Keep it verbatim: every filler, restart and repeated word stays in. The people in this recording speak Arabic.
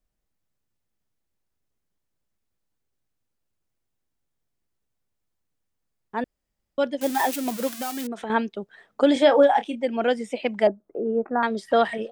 عندك برضه فيلم الف مبروك ده عمري ما فهمته. كل شويه اقول اكيد المره دي صحي بجد، يطلع مش صاحي.